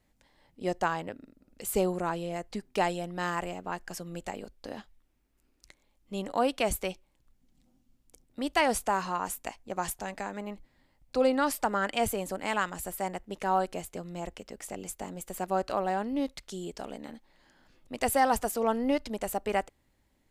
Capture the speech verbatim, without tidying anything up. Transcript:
jotain seuraajia ja tykkäjien määriä ja vaikka sun mitä juttuja. Niin oikeasti, mitä jos tää haaste ja vastoinkäyminen tuli nostamaan esiin sun elämässä sen, että mikä oikeasti on merkityksellistä ja mistä sä voit olla jo nyt kiitollinen. Mitä sellaista sulla on nyt, mitä sä pidät